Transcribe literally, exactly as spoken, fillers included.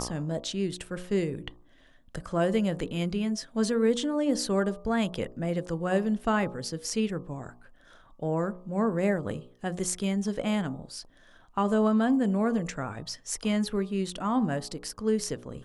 so much used for food. The clothing of the Indians was originally a sort of blanket made of the woven fibers of cedar bark, or, more rarely, of the skins of animals, although among the northern tribes, skins were used almost exclusively.